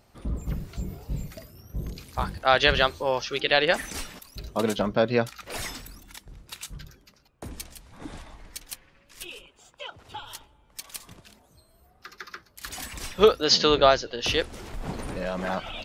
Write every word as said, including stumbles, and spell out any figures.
Fuck. Uh, do you have a jump, or should we get out of here? I'm gonna jump out here. There's still guys at the ship. Yeah, I'm out.